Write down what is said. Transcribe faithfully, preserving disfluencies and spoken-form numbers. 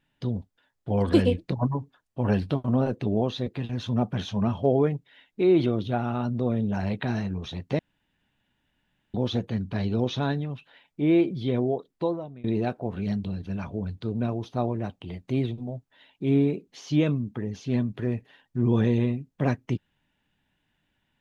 Tú, por el tono, por el tono de tu voz, sé que eres una persona joven y yo ya ando en la década de los setenta. Tengo setenta y dos años y llevo toda mi vida corriendo desde la juventud. Me ha gustado el atletismo y siempre, siempre lo he practicado.